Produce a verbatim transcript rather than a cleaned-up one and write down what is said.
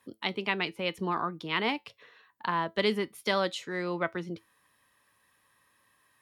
I think I might say it's more organic, uh, but is it still a true representation